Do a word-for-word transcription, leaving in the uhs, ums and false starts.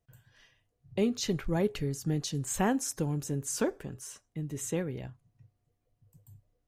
Ancient writers mention sandstorms and serpents in this area.